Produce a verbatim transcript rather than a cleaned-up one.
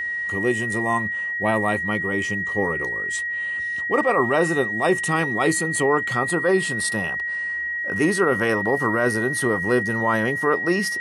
collisions along wildlife migration corridors. What about a resident lifetime license or conservation stamp? These are available for residents who have lived in Wyoming for at least